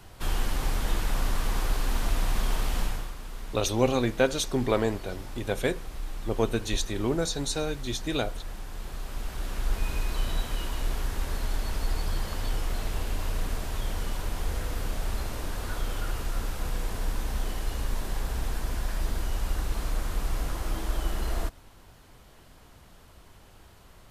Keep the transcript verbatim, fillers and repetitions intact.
Les dues realitats es complementen i, de fet, no pot existir l'una sense existir l'altra.